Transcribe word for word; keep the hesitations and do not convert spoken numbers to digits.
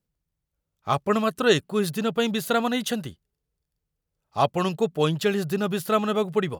ଆପଣ ମାତ୍ର ଏକୋଇଶ ଦିନ ପାଇଁ ବିଶ୍ରାମ ନେଇଛନ୍ତି! ଆପଣଙ୍କୁ ପଇଁଚାଳିଶ ଦିନ ବିଶ୍ରାମ ନେବାକୁ ପଡ଼ିବ।